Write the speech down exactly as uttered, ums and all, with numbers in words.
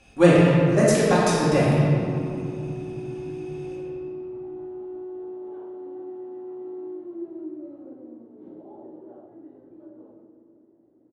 Wait, let's get back to the day.